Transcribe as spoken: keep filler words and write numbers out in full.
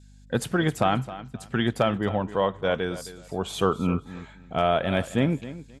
It's a pretty good time. It's a pretty good time to be a horned frog. That is for certain. Uh, and I think